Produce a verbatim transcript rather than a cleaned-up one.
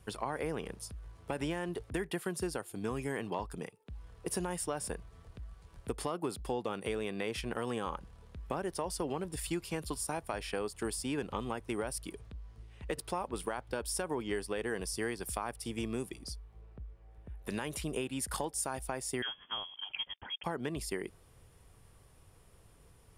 are aliens. By the end, their differences are familiar and welcoming. It's a nice lesson. The plug was pulled on Alien Nation early on, but it's also one of the few cancelled sci-fi shows to receive an unlikely rescue. Its plot was wrapped up several years later in a series of five T V movies. The nineteen eighties cult sci-fi series part miniseries